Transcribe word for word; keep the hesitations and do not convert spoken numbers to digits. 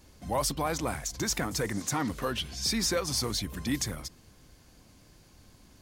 While supplies last. Discount taken at time of purchase. See sales associate for details.